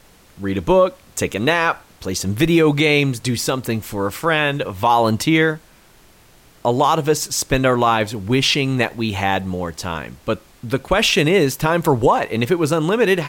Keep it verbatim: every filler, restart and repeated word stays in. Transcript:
read a book, take a nap, play some video games, do something for a friend, volunteer. A lot of us spend our lives wishing that we had more time. But the question is, time for what? And if it was unlimited,